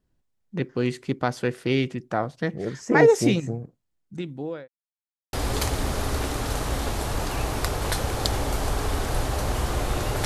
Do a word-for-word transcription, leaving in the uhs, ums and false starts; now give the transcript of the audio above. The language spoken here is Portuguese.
depois que passa o efeito e tal, né? Sim, Mas sim, assim, sim. de boa.